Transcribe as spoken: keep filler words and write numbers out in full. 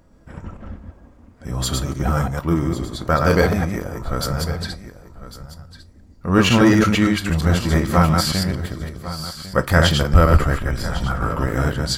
They also leave behind clues about their behavior, personalities. Originally introduced to investigate violent serial killers, but catching the perpetrators is a matter of great urgency.